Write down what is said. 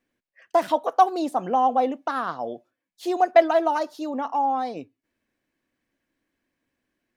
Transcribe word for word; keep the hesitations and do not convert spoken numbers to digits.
แต่เขาก็ต้องมีสำรองไว้หรือเปล่า? คิวมันเป็นร้อย ๆ คิวนะออย